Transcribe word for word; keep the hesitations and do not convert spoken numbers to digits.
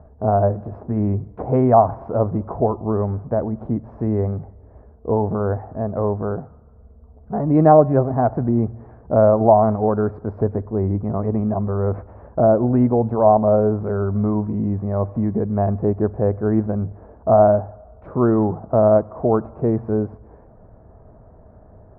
uh, just the chaos of the courtroom that we keep seeing over and over. And the analogy doesn't have to be uh, Law and Order specifically, you know, any number of uh, legal dramas or movies, you know, A Few Good Men, take your pick, or even uh, true uh, court cases.